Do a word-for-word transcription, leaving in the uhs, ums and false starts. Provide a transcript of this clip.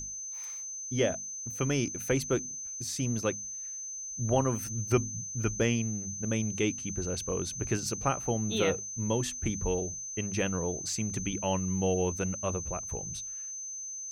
Yeah, for me, Facebook seems like one of the the main the main gatekeepers, I suppose, because it's a platform that yeah. most people in general seem to be on more than other platforms.